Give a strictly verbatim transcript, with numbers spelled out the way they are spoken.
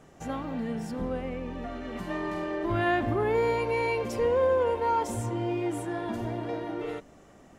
On his way, we're bringing to the season